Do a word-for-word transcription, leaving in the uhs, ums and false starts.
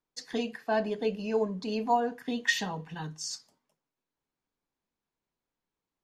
Weltkrieg war die Region Devol Kriegsschauplatz.